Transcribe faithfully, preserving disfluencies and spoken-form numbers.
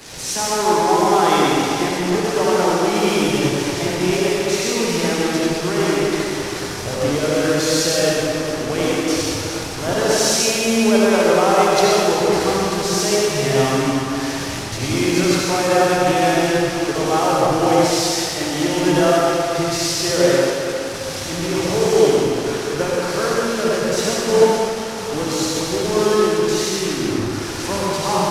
Sour wine and whipped on a reed, and gave it to him to drink. But the others said, Wait, let us see whether Elijah will come to save him. Jesus cried out again with a loud voice and yielded up his spirit. And behold, the curtain of the temple was torn in two from top